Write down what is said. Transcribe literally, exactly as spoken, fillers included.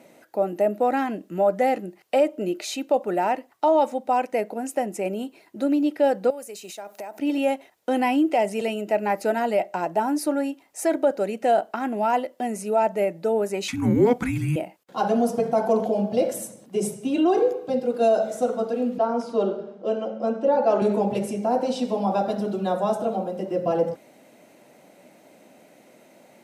Contemporan, modern, etnic și popular, au avut parte constanțenii duminică douăzeci și șapte aprilie, înaintea Zilei Internaționale a Dansului, sărbătorită anual în ziua de douăzeci și nouă aprilie. Avem un spectacol complex de stiluri, pentru că sărbătorim dansul în întreaga lui complexitate și vom avea pentru dumneavoastră momente de balet.